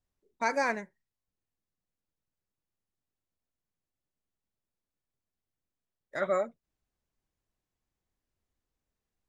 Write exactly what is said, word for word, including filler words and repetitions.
Pagar, né? Aham.